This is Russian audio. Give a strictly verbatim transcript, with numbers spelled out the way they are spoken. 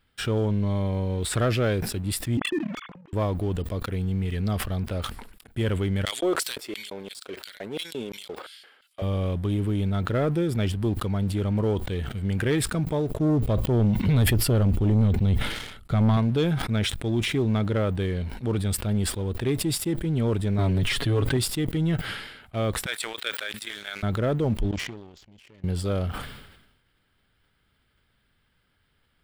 Он э, сражается действительно два года, по крайней мере, на фронтах Первой мировой. Кстати, имел несколько ранений, имел э, боевые награды. Значит, был командиром роты в Мигрельском полку, потом офицером пулеметной команды. Значит, получил награды орден Станислава третьей степени, орден Анны четвертой степени. Э, кстати, вот эта отдельная награда, он получил его с мечами за...